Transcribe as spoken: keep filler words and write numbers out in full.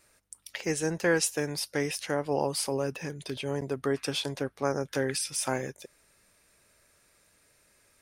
His interest in space travel also led him to join the British Interplanetary Society.